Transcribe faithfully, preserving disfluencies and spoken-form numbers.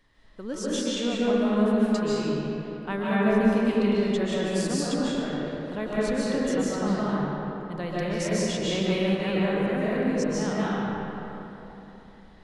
The list she drew up one fourteen. I remember thinking it did her judgment so much better that I preserved it some time, and I dare say she may have made out of very reasons now.